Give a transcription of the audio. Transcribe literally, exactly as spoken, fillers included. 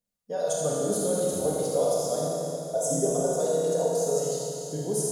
Ja, erstmal grüßt euch, ich freue mich da zu sein. Als Liedermacher zeichnet mich aus, dass ich bewusst